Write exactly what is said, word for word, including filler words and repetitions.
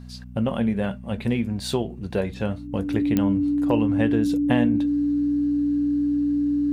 And not only that, I can even sort the data by clicking on column headers and